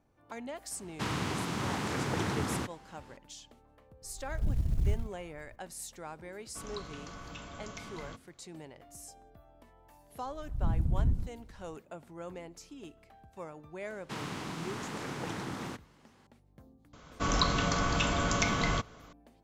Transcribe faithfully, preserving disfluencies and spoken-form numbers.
Our next news gives full coverage. Start with a thin layer of strawberry smoothie and cure for two minutes. Followed by one thin coat of Romantique for a wearable neutral.